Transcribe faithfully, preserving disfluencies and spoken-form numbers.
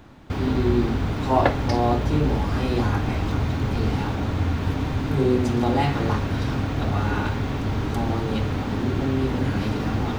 พอพอที่หมอให้ยาไปครับที่แล้วคือจริงตอนแรกมันหลับนะครับแต่ว่าพอเนี่ยมันมีปัญหาอีกแล้วอ่ะ